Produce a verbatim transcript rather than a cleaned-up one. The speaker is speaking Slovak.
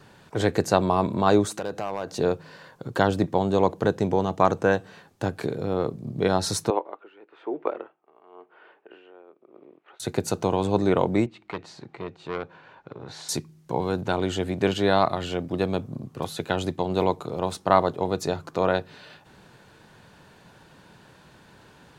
že keď sa má, majú stretávať každý pondelok pred tým Bonaparte, tak ja sa z toho, akože je to super. Že proste keď sa to rozhodli robiť, keď, keď si povedali, že vydržia a že budeme proste každý pondelok rozprávať o veciach, ktoré